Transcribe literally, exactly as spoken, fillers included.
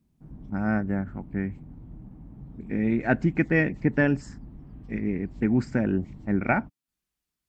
Ah, ya, ok. Eh, ¿a ti qué te, qué tal eh, te gusta el, el rap?